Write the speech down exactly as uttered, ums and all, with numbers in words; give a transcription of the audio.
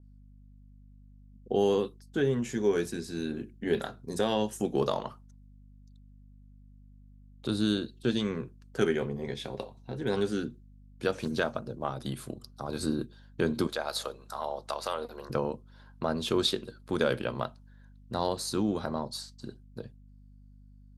我最近去过一次是越南，你知道富国岛吗？就是最近特别有名的一个小岛，它基本上就是比较平价版的马尔地夫，然后就是有点度假村，然后岛上的人民都蛮休闲的，步调也比较慢，然后食物还蛮好吃的，对。